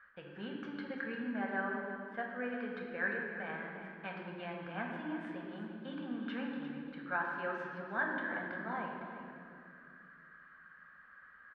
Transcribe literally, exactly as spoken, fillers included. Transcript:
They leaped into the green meadow, separated into various bands, and began dancing and singing, eating and drinking, to Graciosa's wonder and delight.